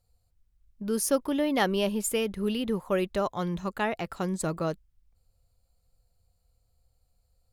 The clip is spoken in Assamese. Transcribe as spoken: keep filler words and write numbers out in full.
দুচকুলৈ নামি আহিছে ধূলি ধূসৰিত অন্ধকাৰ এখন জগত